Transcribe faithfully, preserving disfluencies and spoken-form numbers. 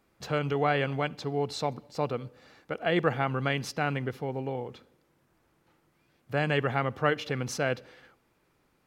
turned away and went towards Sodom, but Abraham remained standing before the Lord. Then Abraham approached him and said,